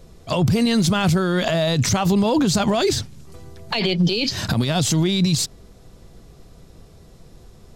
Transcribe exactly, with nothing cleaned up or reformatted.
Opinions Matter uh, travel mug, is that right? I did indeed. And we asked a really